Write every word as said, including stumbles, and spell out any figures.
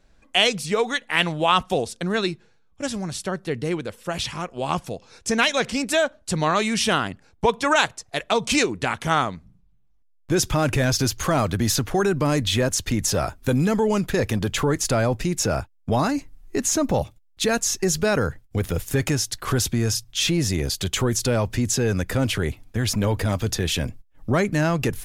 eggs, yogurt, and waffles. And really, who doesn't want to start their day with a fresh, hot waffle? Tonight, La Quinta, tomorrow you shine. Book direct at L Q dot com. This podcast is proud to be supported by Jets Pizza, the number one pick in Detroit-style pizza. Why? It's simple. Jets is better. With the thickest, crispiest, cheesiest Detroit-style pizza in the country, there's no competition. Right now, get